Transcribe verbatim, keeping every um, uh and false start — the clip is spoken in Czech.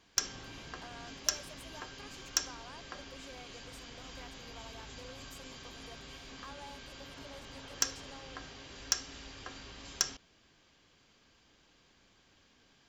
které jsem se já trošičku bála, protože, jak už jsem mnohokrát zmiňovala, já miluji psaní povídek, ale ty povídkové sbírky většinou